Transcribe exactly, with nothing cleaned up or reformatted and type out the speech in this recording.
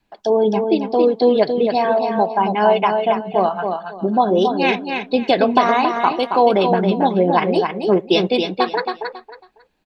Tôi nhắn tin tôi tôi dẫn đi theo một vài nơi đặc trưng của bún bò Huế nha. Trên chợ Đông Ba ấy, có cái cô để bán bún bò Huế gắn ấy, nổi tiếng trên TikTok á.